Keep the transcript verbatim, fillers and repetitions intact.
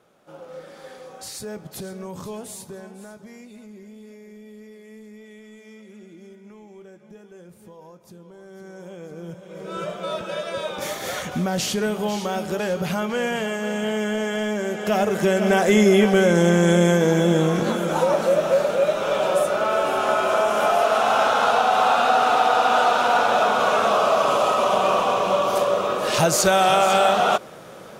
سبت نخست نبی نور دل فاطمه مشرق و مغرب همه غرق نعیمه حسن